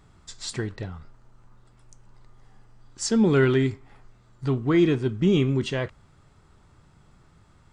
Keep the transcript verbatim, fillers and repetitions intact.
straight down. Similarly, the weight of the beam, which acts